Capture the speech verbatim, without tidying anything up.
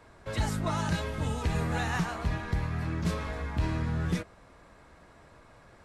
Just wanna fool around.